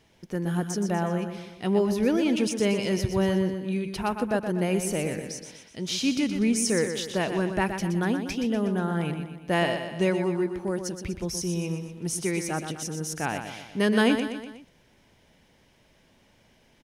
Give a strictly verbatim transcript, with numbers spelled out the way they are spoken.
within the Hudson Valley. And what was really interesting is when you talk about the naysayers, and she did research that went back to nineteen oh nine, that there were reports of people seeing mysterious objects in the sky. Now,